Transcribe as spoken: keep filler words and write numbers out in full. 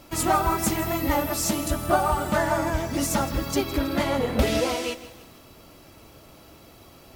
These roads here, they never seem to bother. This our predicament and we ain't